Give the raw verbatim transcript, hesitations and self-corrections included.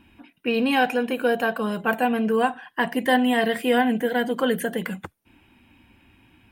Pirinio Atlantikoetako departamendua Akitania erregioan integratuko litzateke.